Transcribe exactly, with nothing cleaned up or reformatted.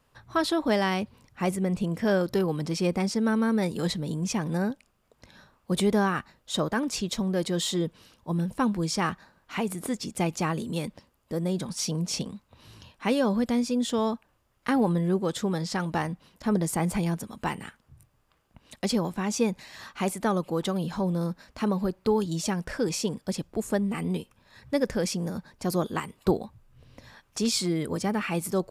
话说回来，孩子们停课对我们这些单身妈妈们有什么影响呢？我觉得啊，首当其冲的就是我们放不下孩子自己在家里面的那种心情，还有会担心说，哎，我们如果出门上班，他们的三餐要怎么办啊？而且我发现孩子到了国中以后呢，他们会多一项特性，而且不分男女，那个特性呢叫做懒惰。即使我家的孩子都